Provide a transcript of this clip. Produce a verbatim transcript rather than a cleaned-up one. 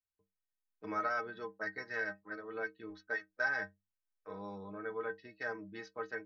तुम्हारा अभी जो पैकेज है, मैंने बोला कि उसका इतना है। तो उन्होंने बोला ठीक है, हम बीस परसेंट